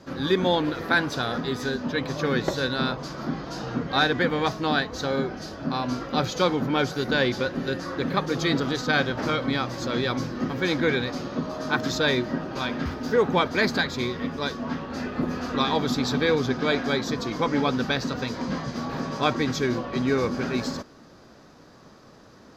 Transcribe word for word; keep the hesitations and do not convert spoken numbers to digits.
Limon Fanta is a drink of choice, and uh, I had a bit of a rough night, so um, I've struggled for most of the day, but the, the couple of gins I've just had have perked me up, so yeah, I'm, I'm feeling good in it. I have to say, like, I feel quite blessed actually. Like, like obviously Seville's a great, great city, probably one of the best I think I've been to in Europe at least.